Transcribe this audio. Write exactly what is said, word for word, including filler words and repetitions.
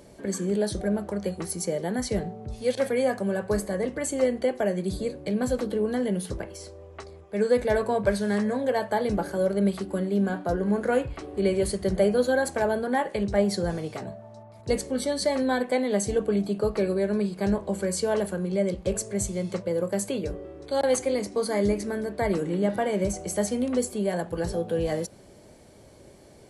presidir la Suprema Corte de Justicia de la Nación y es referida como la apuesta del presidente para dirigir el más alto tribunal de nuestro país. Perú declaró como persona non grata al embajador de México en Lima, Pablo Monroy, y le dio setenta y dos horas para abandonar el país sudamericano. La expulsión se enmarca en el asilo político que el gobierno mexicano ofreció a la familia del expresidente Pedro Castillo, toda vez que la esposa del exmandatario, Lilia Paredes, está siendo investigada por las autoridades.